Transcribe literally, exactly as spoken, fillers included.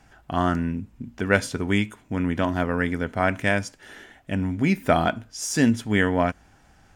on the rest of the week when we don't have a regular podcast. And we thought, since we are watching